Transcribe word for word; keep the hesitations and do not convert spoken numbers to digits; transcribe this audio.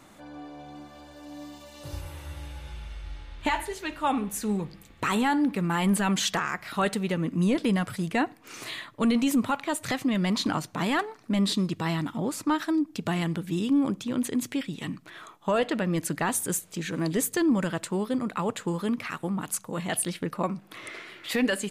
Herzlich willkommen zu Bayern gemeinsam stark. Heute wieder mit mir, Lena Prieger. Und in diesem Podcast treffen wir Menschen aus Bayern, Menschen, die Bayern ausmachen, die Bayern bewegen und die uns inspirieren. Heute bei mir zu Gast ist die Journalistin, Moderatorin und Autorin Caro Matzko. Herzlich willkommen. Schön, dass ich